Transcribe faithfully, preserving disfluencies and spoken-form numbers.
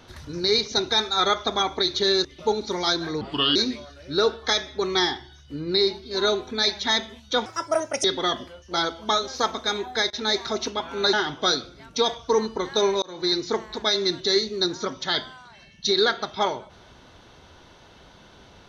នេះសង្កាត់រដ្ឋបាលប្រៃឈើកំពុងស្រឡាយមលុបព្រៃលោកកែបបុណានេះរងផ្នែកឆែបចុះអប់រំប្រជាពលរដ្ឋដែលបើកសកម្មកម្មកែច្នៃខុសច្បាប់នៅអំពៅជាប់ព្រំប្រទល់រវាងស្រុកត្បែងមានជ័យនិងស្រុកឆែបជាលទ្ធផល